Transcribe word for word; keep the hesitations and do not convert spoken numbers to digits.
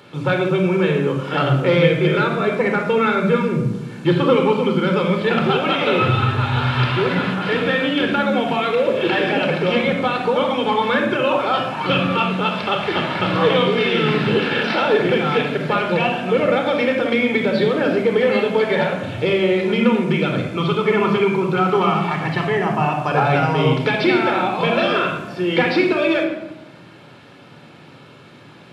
Tú sabes que yo soy muy medio. Eh, y Rafa dice que está toda una canción. Y eso se lo puedo solucionar esa noche. Este niño está como Paco. ¿Quién es Paco? No, como Paco Méntelo. Bueno, Rafa, tienes también invitaciones, así que mira, no te puedes quejar. Eh, Nino, dígame. Nosotros queremos hacerle un contrato a, a Cachapera pa, para el sí. Cachita, ¿verdad? Sí. Cachita, oye.